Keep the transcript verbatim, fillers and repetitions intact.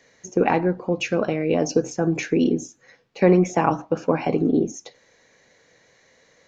through agricultural areas with some trees, turning south before heading east.